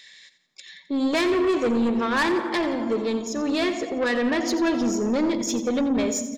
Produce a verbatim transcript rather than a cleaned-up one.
Llan widen yebɣan ad dlen tuyat war ma ttwagezmen si tlemmast.